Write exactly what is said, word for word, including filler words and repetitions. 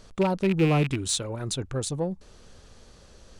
"Gladly will I do so," answered Percival.